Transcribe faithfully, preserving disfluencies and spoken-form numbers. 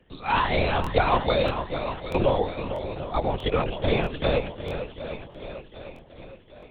I am Yahweh. Lord, I want you to understand today.